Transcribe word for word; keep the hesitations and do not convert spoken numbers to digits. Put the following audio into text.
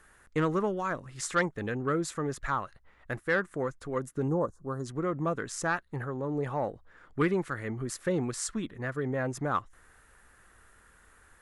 In a little while he strengthened and rose from his pallet, and fared forth towards the north, where his widowed mother sat in her lonely hall, waiting for him whose fame was sweet in every man's mouth.